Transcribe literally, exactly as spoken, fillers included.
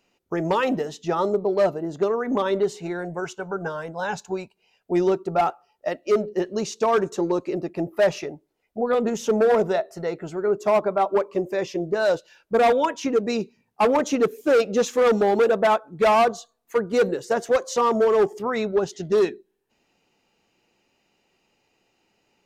remind us, John the Beloved is going to remind us here in verse number nine. Last week we looked about, at, in, at least started to look into confession. We're going to do some more of that today because we're going to talk about what confession does. But I want you to be, I want you to think just for a moment about God's forgiveness. That's what Psalm one oh three was to do.